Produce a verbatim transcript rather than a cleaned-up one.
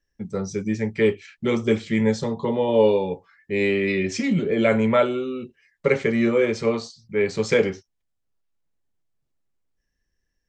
Entonces dicen que los delfines son como, eh, sí, el animal preferido de esos, de esos seres.